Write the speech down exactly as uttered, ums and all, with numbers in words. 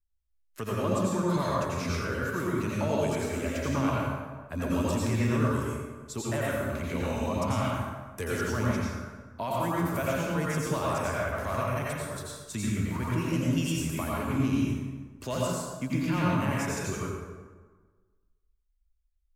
For the ones who work hard to ensure their crew can always go the extra mile, and the ones who get in early, so everyone can go home on time, there's Grainger, offering professional-grade supplies backed by product experts, so you can quickly and easily find what you need. Plus, you can count on access to it